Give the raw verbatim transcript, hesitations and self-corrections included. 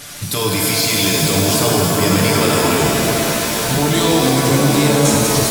Todo difícil, don Gustavo, bienvenido a la obra. Julio, muy buenos días.